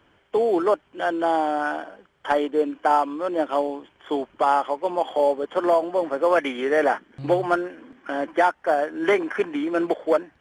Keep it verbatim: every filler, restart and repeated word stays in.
ตู้รถนั่นน่ะไทยเดินตามแล้วเนี่ยเขาสูบปลาเขาก็มาขอไปทดลองเบิ่งไผก็ว่าดีได้ล่ะบ่มันจักก็เร่งขึ้นดีมันบ่ควร